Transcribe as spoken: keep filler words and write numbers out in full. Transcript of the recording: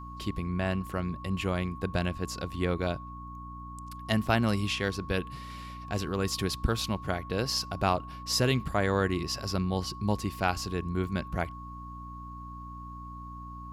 keeping men from enjoying the benefits of yoga. And finally, he shares a bit as it relates to his personal practice about setting priorities as a multifaceted movement practice.